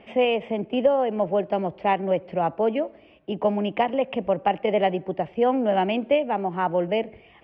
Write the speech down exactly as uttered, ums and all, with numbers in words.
En ese sentido, hemos vuelto a mostrar nuestro apoyo y comunicarles que por parte de la Diputación nuevamente vamos a volver